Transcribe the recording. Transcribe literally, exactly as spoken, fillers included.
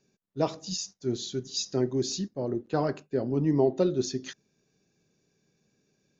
L'artiste se distingue aussi par le caractère monumental de ses créations.